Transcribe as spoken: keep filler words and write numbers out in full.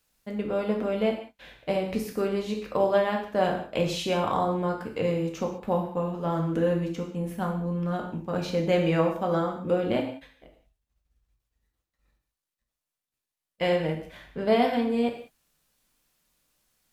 Hani böyle böyle e, psikolojik olarak da eşya almak e, çok pohpohlandı. Birçok insan bununla baş edemiyor falan böyle. Evet ve hani